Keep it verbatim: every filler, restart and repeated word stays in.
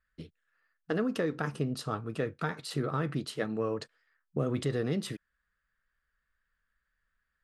And then we go back in time. We go back to I B T M World, where we did an interview